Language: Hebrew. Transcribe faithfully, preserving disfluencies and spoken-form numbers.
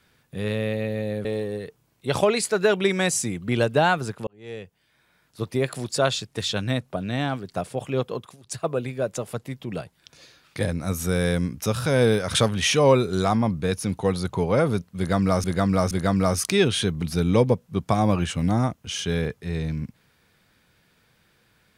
יכול להסתדר בלי מסי, בלעדיו זה כבר יהיה, זאת תהיה קבוצה שתשנה את פניה, ותהפוך להיות עוד קבוצה בליגה הצרפתית אולי. כן, אז צריך עכשיו לשאול למה בעצם כל זה קורה, וגם, וגם, וגם להזכיר שזה לא בפעם הראשונה ש...